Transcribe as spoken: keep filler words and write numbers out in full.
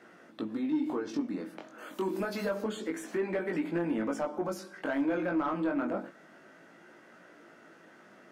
तो B D equals to be F. तो उतना चीज आपको एक्सप्लेन करके लिखना नहीं है, बस आपको बस ट्राइंगल का नाम जानना था।